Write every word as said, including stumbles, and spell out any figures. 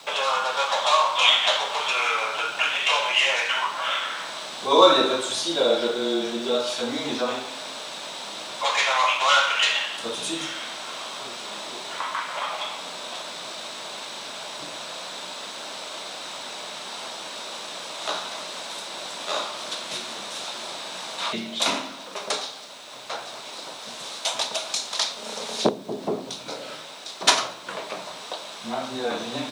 Ouais, ouais, il n'y a pas de souci, là, je vais dire à Tiffany et j'arrive. Ok, ça marche, ouais, à tout de suite. À tout de suite. Mardi, euh,